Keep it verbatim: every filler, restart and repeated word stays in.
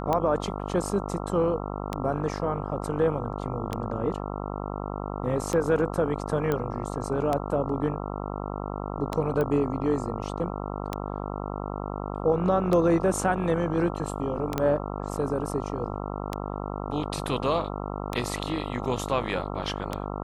Abi açıkçası Tito, ben de şu an hatırlayamadım kim olduğuna dair. E, Sezar'ı tabii ki tanıyorum, Jules Sezar'ı. Hatta bugün bu konuda bir video izlemiştim. Ondan dolayı da senle mi Brutus diyorum ve Sezar'ı seçiyorum. Bu Tito da eski Yugoslavya başkanı.